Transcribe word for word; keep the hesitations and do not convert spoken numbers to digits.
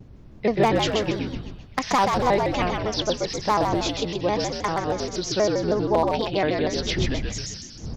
Eventually, a satellite campus was established in West Allis to serve Milwaukee area students.